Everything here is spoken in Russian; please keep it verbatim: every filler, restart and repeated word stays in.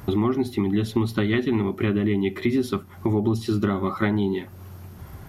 возможностями для самостоятельного преодоления кризисов в области здравоохранения.